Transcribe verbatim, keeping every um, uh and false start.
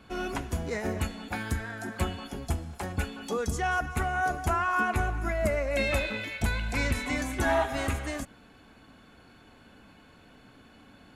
Yeah. Oh, Jah provide a bread. Is this love? Is this